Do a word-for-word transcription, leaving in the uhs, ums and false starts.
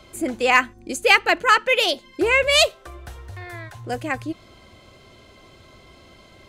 Cynthia, you stay off my property. You hear me? Look how cute.